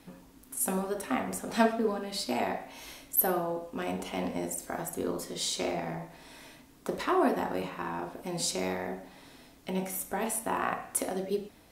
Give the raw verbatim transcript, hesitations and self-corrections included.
some of the time. Sometimes we want to share. So my intent is for us to be able to share the power that we have and share and express that to other people.